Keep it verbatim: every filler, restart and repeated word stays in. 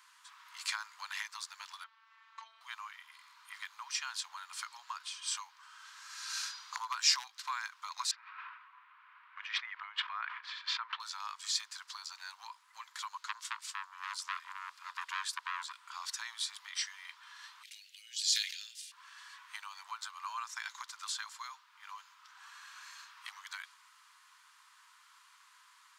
you can't win headers in the middle of the goal, you know, you, you get no chance of winning a football match. So I'm a bit shocked by it, but listen, we just need to bounce back. It's as simple as that. I've just said to the players in there, what one crumb of comfort for me is that, you know, I'd address the boys at half time, says make sure you, you don't lose the second half. You know, the ones that went on, I think acquitted themselves well, you know, and you know, we go down